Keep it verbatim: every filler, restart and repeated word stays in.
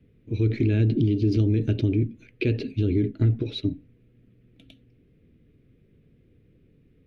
Reculade, il est désormais attendu à quatre virgule un pour cent.